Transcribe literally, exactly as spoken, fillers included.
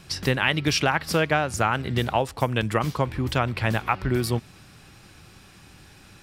Denn einige Schlagzeuger sahen in den aufkommenden Drumcomputern keine Ablösung